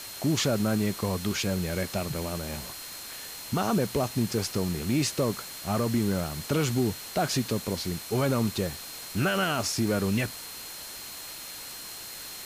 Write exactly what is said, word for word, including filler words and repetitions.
kúšať na niekoho duševne retardovaného. Máme platný cestovný lístok a robíme vám tržbu, tak si to prosím uvedomte. Na nás si veru ne...